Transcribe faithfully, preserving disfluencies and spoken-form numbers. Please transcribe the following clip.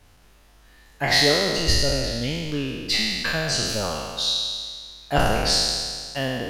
Axiology studies mainly two kinds of films, ethics and